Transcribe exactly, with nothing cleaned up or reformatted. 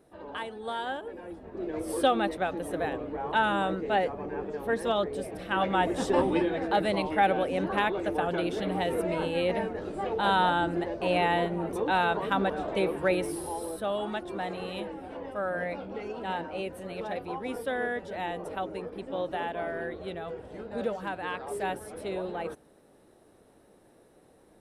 I love so much about this event, um, but first of all, just how much of an incredible impact the foundation has made, um, and um, how much they've raised so much money for um, AIDS and H I V research and helping people that are, you know, who don't have access to life.